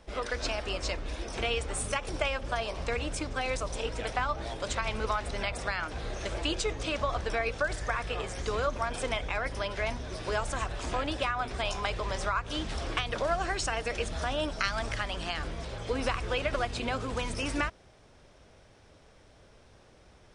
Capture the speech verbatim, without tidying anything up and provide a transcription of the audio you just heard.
Poker Championship. Today is the second day of play and thirty-two players will take to the felt. They'll try and move on to the next round. The featured table of the very first bracket is Doyle Brunson and Eric Lindgren. We also have Cloney Gowan playing Michael Mizrachi, and Orel Hershiser is playing Alan Cunningham. We'll be back later to let you know who wins these matches.